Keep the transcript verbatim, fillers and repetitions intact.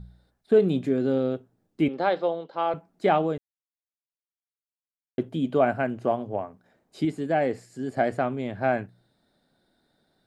所以你觉得鼎泰丰它价位地段和装潢，其实在食材上面和